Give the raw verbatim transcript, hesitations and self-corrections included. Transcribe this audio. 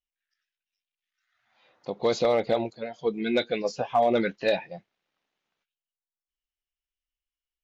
طب كويس أوي، أنا كده ممكن آخد منك النصيحة وأنا مرتاح يعني.